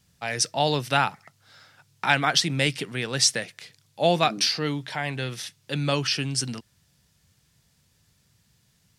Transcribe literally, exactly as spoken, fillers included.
all of that, and actually make it realistic. All that mm. true kind of emotions and the